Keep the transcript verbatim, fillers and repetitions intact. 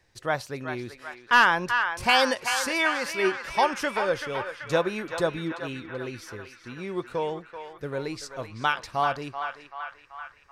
Wrestling, wrestling news, news and, and ten, ten seriously, seriously controversial, controversial W W E releases. Do you recall the release of Matt Hardy?